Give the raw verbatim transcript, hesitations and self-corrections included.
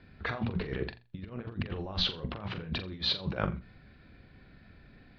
complicated. You don't ever get a loss or a profit until you sell them.